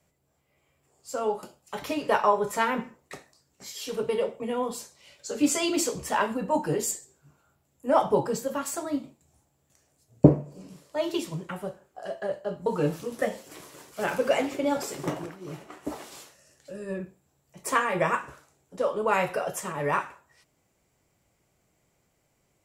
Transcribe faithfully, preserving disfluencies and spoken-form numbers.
So I keep that all the time. Shove a bit up my nose. So if you see me sometimes with buggers, not buggers, the Vaseline. Ladies wouldn't have a, a, a bugger, would they? Right, have I got anything else in there? Um, a tie wrap. I don't know why I've got a tie wrap.